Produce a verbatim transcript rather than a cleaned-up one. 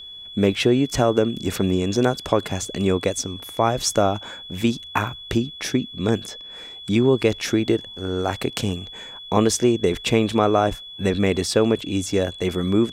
Make sure you tell them you're from the Ins and Outs podcast and you'll get some five-star V I P treatment. You will get treated like a king. Honestly, they've changed my life. They've made it so much easier. They've removed